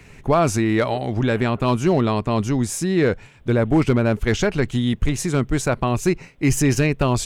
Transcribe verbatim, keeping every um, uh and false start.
Quasi, on, vous l'avez entendu, on l'a entendu aussi euh, de la bouche de Mme Fréchette, là, qui précise un peu sa pensée et ses intentions